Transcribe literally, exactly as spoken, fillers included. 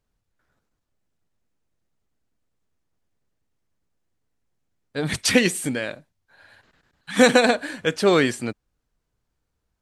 え、めっちゃいいっすね。え、超いいっすね。